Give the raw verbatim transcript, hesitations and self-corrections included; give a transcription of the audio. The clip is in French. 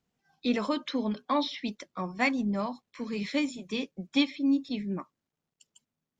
Il retourne ensuite en Valinor pour y résider définitivement.